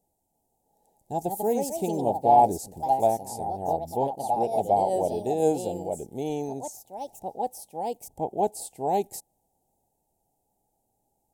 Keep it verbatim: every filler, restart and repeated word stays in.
Now, the phrase kingdom of God is complex, and there are books written about what it is and what it means. But what strikes? But what strikes?